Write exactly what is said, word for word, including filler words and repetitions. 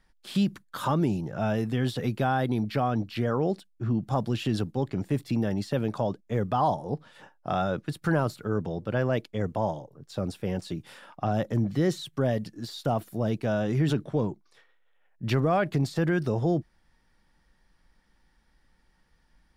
keep coming. Uh, there's a guy named John Gerald who publishes a book in fifteen ninety-seven called Herbal. Uh, it's pronounced herbal, but I like Herbal. It sounds fancy. Uh, and this spread stuff like, uh, here's a quote. Girard considered the whole